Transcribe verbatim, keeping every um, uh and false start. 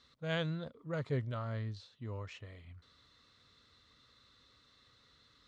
Then recognize your shame.